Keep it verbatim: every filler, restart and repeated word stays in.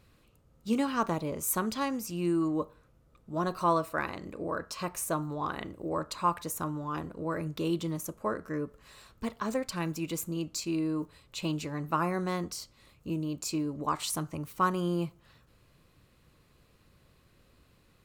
You know how that is. Sometimes you want to call a friend or text someone or talk to someone or engage in a support group, but other times you just need to change your environment. You need to watch something funny.